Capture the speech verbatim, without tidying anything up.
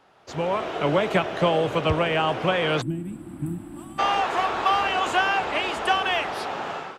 It's more a wake-up call for the Real players, maybe.